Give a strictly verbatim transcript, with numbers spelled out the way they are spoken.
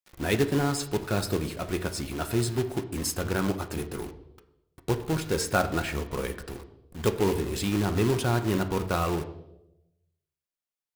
Najdete nás v podcastových aplikacích na Facebooku, Instagramu a Twitteru. Podpořte start našeho projektu. Do poloviny října mimořádně na portálu